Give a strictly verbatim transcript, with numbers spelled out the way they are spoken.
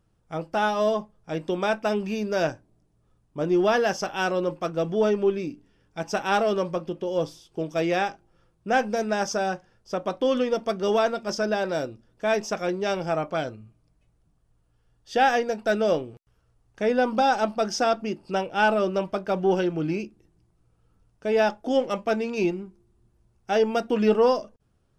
Ang tao ay tumatanggi na maniwala sa araw ng pagkabuhay muli at sa araw ng pagtutuos, kung kaya nagnanasa sa patuloy na paggawa ng kasalanan kahit sa kanyang harapan. Siya ay nagtanong, kailan ba ang pagsapit ng araw ng pagkabuhay muli? Kaya kung ang paningin ay matuliro